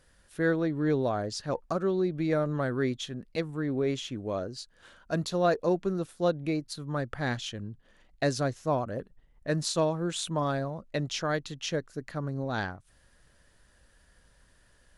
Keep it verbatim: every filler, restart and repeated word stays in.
fairly realize how utterly beyond my reach in every way she was, until I opened the floodgates of my passion, as I thought it, and saw her smile and tried to check the coming laugh.